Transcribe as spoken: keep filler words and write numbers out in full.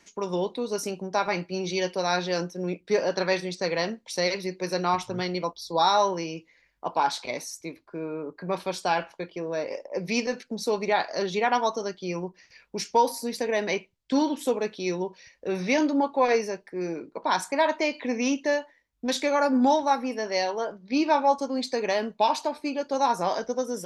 produtos, assim como está a impingir a toda a gente no, através do Instagram, percebes? E depois a nós também a nível pessoal e, opá, esquece, tive que, que me afastar porque aquilo é... A vida começou a, virar, a girar à volta daquilo, os posts do Instagram é tudo sobre aquilo, vendo uma coisa que, opá, se calhar até acredita, mas que agora molda a vida dela, vive à volta do Instagram, posta ao filho a todas as, a todas as